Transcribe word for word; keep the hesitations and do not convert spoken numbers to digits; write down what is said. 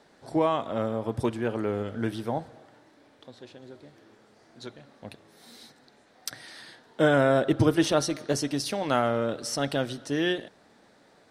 Pourquoi euh, reproduire le, le vivant? Translation is okay? It's okay? Okay. Euh, et pour réfléchir à ces, à ces questions, on a euh, cinq invités.